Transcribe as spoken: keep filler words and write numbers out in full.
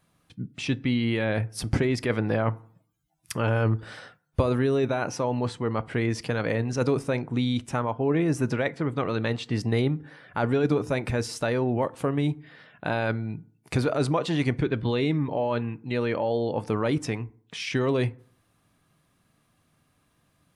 should be uh, some praise given there. Um, but really, that's almost where my praise kind of ends. I don't think Lee Tamahori is the director. We've not really mentioned his name. I really don't think his style worked for me. Um, because as much as you can put the blame on nearly all of the writing, surely